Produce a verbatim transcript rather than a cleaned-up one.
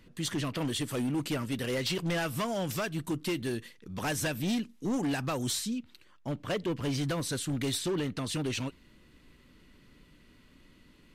puisque j'entends M. Fayoulou qui a envie de réagir, mais avant, on va du côté de Brazzaville, où là-bas aussi, on prête au président Sassou Nguesso l'intention d'échanger.